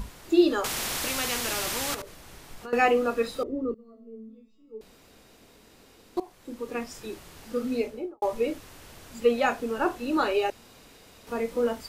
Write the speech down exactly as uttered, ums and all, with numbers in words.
Tina, prima di andare a lavoro, magari una persona, uno dorme dieci ore, tu potresti dormirne nove, svegliarti un'ora prima e fare colazione